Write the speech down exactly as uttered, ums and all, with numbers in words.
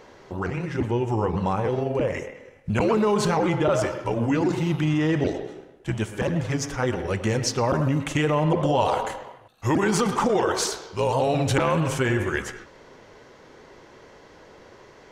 Range of over a mile away. No one knows how he does it, but will he be able to defend his title against our new kid on the block, who is, of course, the hometown favorite,